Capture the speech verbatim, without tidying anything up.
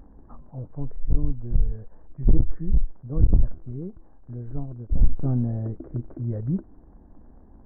en fonction de, du vécu dans le quartier, le genre de personnes qui, qui y habitent.